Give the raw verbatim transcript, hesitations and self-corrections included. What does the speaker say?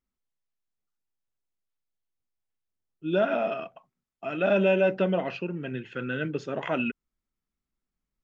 لا لا لا لا، تامر عاشور من الفنانين بصراحة